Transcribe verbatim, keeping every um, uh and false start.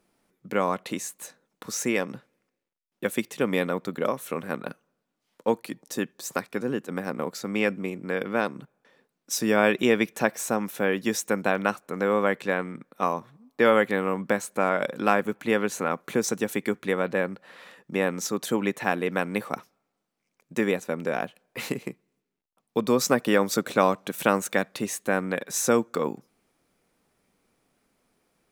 bra artist på scen. Jag fick till och med en autograf från henne. Och typ snackade lite med henne också, med min vän. Så jag är evigt tacksam för just den där natten. Det var verkligen, ja, det var verkligen en av de bästa liveupplevelserna. Plus att jag fick uppleva den med en så otroligt härlig människa. Du vet vem du är. Och då snackar jag om såklart franska artisten Soko.